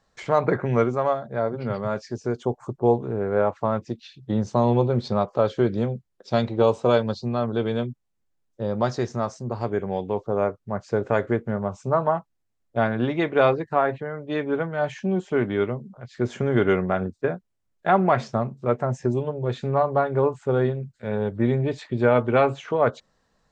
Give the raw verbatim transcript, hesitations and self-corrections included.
Şu an takımlarız ama ya bilmiyorum. Ben açıkçası çok futbol e, veya fanatik bir insan olmadığım için, hatta şöyle diyeyim. Sanki Galatasaray maçından bile benim e, maç esnasında haberim oldu. O kadar maçları takip etmiyorum aslında ama yani lige birazcık hakimim diyebilirim. Yani şunu söylüyorum. Açıkçası şunu görüyorum ben ligde. En baştan zaten sezonun başından ben Galatasaray'ın e, birinci çıkacağı biraz şu açık.